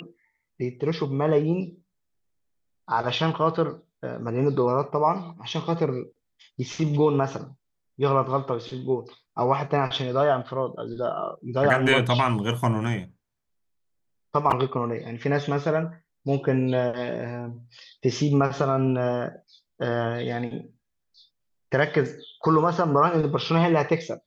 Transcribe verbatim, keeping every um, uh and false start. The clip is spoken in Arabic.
بيترشوا بملايين علشان خاطر آه، ملايين الدولارات طبعا، عشان خاطر يسيب جون مثلا، يغلط غلطه ويسيب جون، او واحد تاني عشان يضيع انفراد او يضيع يضيع الحاجات دي الماتش. طبعا غير قانونية. طبعا غير قانونيه. يعني في ناس مثلا ممكن آه، تسيب مثلا آه، آه، يعني تركز كله مثلا براهن ان برشلونه هي اللي هتكسب،